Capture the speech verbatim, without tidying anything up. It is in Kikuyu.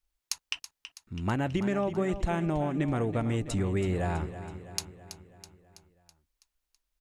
Manathi mĩrongo ĩtano nĩ marũgamĩtio wĩra.